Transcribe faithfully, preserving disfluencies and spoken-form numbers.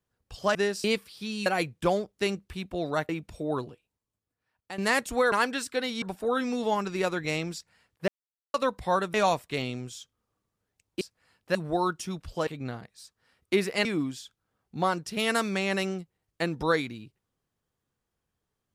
play this if he that I don't think people recognize poorly. And that's where I'm just going to, before we move on to the other games, the other part of playoff games is that word to play recognize is and use Montana, Manning, and Brady